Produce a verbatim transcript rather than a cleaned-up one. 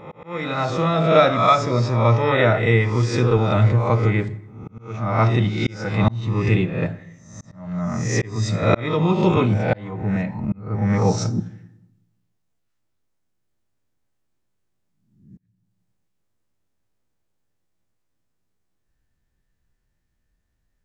Poi la sua natura di base conservatoria è forse dovuta anche al fatto che c'è una parte di chiesa che non ci voterebbe, se non è così. La vedo molto politica io come, come cosa.